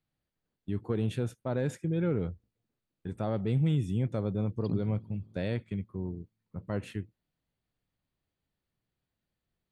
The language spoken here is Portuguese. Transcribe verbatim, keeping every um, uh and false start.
E o Corinthians parece que melhorou. Ele tava bem ruinzinho, tava dando problema Sim. com o técnico, a parte.